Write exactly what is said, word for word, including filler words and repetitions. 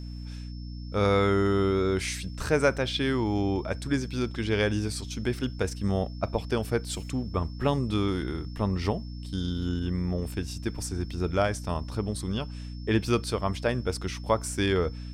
Euh, je suis très attaché au, à tous les épisodes que j'ai réalisés sur Tubeflip parce qu'ils m'ont apporté en fait surtout ben, plein, de, euh, plein de gens qui m'ont félicité pour ces épisodes-là et c'était un très bon souvenir. Et l'épisode sur Rammstein parce que je crois que c'est... Euh,